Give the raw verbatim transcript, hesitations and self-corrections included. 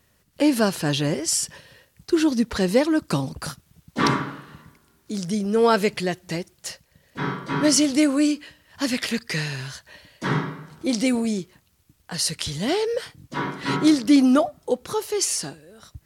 Eva Fagès, toujours du Prévert le cancre. Il dit non avec la tête, mais il dit oui avec le cœur. Il dit oui à ce qu'il aime, il dit non au professeur.